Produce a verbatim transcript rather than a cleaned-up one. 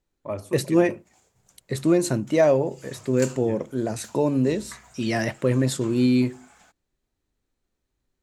Ah, súper. Estuve, estuve en Santiago, estuve Ya. por Las Condes y ya después me subí